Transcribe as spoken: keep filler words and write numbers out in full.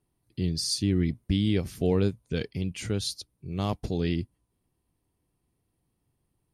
In Serie B afforded the interest Napoli.